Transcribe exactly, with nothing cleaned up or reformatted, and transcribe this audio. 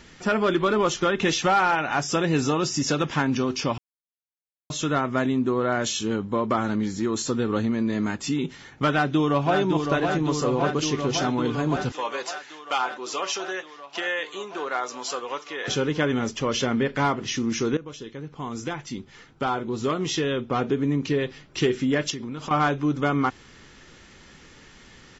تر والیبال باشگاه کشور از سال هزار و سیصد و پنجاه و چهار شد اولین دورش با برنامه‌ریزی استاد ابراهیم نعمتی و در دوره‌های مختلفی مسابقات با شکل و شمایل‌های متفاوت برگزار شده که این دوره از مسابقات که اشاره کردیم از چهارشنبه قبل شروع شده با شرکت پانزده تیم برگزار میشه. بعد ببینیم که کیفیت چگونه خواهد بود و